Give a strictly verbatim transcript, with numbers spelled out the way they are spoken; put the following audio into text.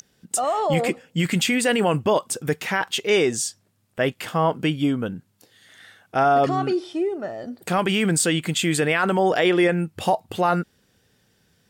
Oh. You can, you can choose anyone, but the catch is they can't be human. Um, they can't be human? Can't be human, so you can choose any animal, alien, pot, plant.